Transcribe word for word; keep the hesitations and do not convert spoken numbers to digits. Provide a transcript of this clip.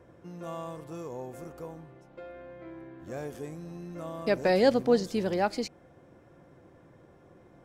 Naar de overkant. Jij ging naar Ik heb uh, heel veel positieve reacties.